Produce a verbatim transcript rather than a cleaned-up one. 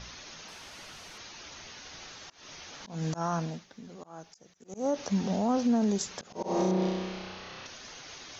Фундаменту двадцать лет, можно ли строить?